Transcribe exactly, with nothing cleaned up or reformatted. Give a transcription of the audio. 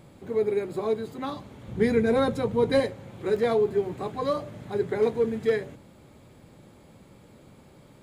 ముఖ్యమంత్రి గారిని స్వాగతిస్తున్నాం. మీరు నెరవేర్చకపోతే ప్రజా ఉద్యమం తప్పదు. అది పెళ్లకూరు నుంచే